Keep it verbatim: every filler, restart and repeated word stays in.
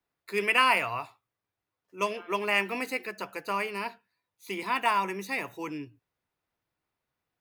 คืนไม่ได้เหรอ? โรง โรงแรมก็ไม่ใช่กระจอกกระจ๊อยนะ สี่ห้า ดาวเลยไม่ใช่เหรอคุณ?